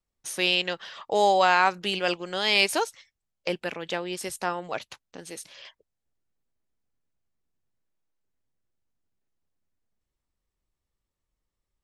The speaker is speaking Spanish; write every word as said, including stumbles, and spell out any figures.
Feno o Advil o alguno de esos, el perro ya hubiese estado muerto. Entonces,